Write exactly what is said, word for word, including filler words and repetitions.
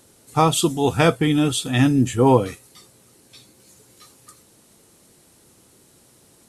possible happiness and joy.